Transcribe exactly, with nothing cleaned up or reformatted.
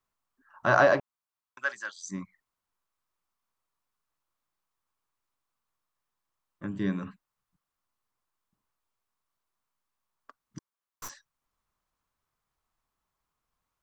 Hai, hai analizarse, sí, entiendo.